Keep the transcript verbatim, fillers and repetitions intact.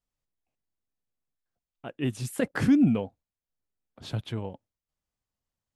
あ、え、実際来んの社長？